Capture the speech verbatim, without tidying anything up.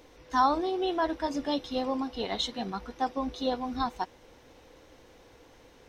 ތަޢުލީމީ މަރުކަޒުގައި ކިޔެވުމަކީ ރަށުގެ މަކުތަބުން ކިޔެވުން ހާ ފަތްވާ